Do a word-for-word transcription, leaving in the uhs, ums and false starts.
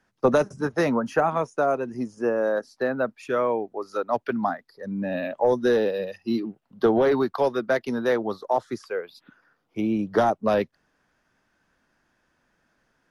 So that's the thing. When Shahar started, his uh, stand-up show was an open mic, and uh, all the he the way we called it back in the day was officers. He got like